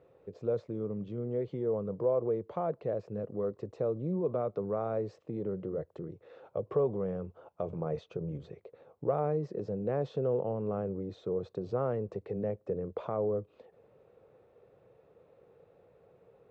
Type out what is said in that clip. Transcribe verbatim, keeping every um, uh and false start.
It's Leslie Odom Junior here on the Broadway Podcast Network to tell you about the Rise Theater Directory, a program of Maestro Music. Rise is a national online resource designed to connect and empower